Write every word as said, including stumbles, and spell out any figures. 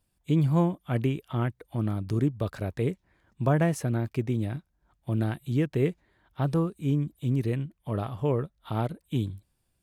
ᱤᱧᱦᱚ ᱟᱹᱰᱤ ᱟᱸᱴ ᱚᱱᱟ ᱫᱩᱨᱤᱵᱽ ᱵᱟᱠᱷᱨᱟᱛᱮ ᱵᱟᱰᱟᱭ ᱥᱟᱱᱟ ᱠᱤᱫᱤᱧᱟ ᱾ ᱚᱱᱟ ᱤᱭᱟᱹᱛᱮ ᱟᱫᱚ ᱤᱧ ᱤᱧᱨᱮᱱ ᱚᱲᱟᱜ ᱦᱚᱲ ᱟᱨ ᱤᱧ